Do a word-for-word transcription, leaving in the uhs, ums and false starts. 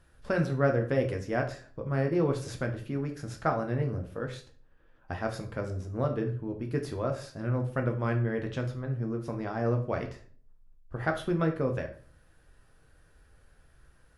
Plans are rather vague as yet, but my idea was to spend a few weeks in Scotland and England first. I have some cousins in London who will be good to us, and an old friend of mine married a gentleman who lives on the Isle of Wight. Perhaps we might go there.